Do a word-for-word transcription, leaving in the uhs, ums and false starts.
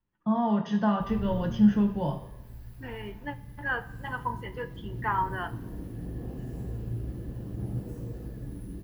哦，我知道这个，我听说过。对，那那个那个风险就挺高的。